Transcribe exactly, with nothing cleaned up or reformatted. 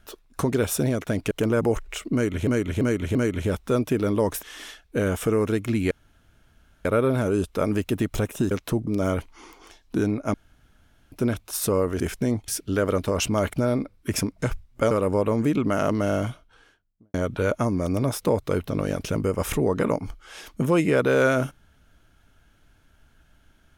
kongressen helt enkelt lär bort möjlighet, möjlighet, möjlighet, möjligheten till en lag eh, för att reglera den här ytan, vilket i praktiken tog när din internetservice-leverantörsmarknaden liksom öppen göra vad de vill med, med med användarnas data utan att egentligen behöva fråga dem. Men vad är det